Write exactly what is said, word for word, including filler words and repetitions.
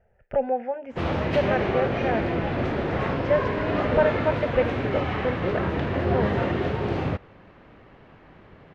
promovăm discuțiile în articolul creativ, ceea ce mi se pare foarte periculos, pentru că nu.